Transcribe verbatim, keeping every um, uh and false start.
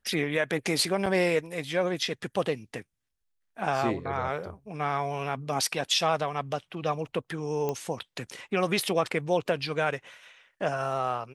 Sì, eh, perché secondo me eh, Djokovic è più potente, ha Sì, una, esatto. una, una ba- schiacciata, una battuta molto più forte. Io l'ho visto qualche volta giocare, eh,